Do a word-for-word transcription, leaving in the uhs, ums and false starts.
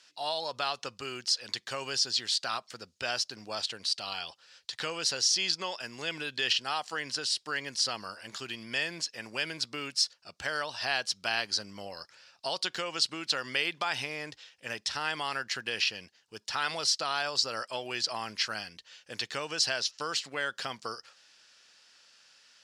all about the boots, and Tecovas is your stop for the best in Western style. Tecovas has seasonal and limited edition offerings this spring and summer, including men's and women's boots, apparel, hats, bags, and more. All Tecovas boots are made by hand in a time-honored tradition with timeless styles that are always on trend. And Tecovas has first wear comfort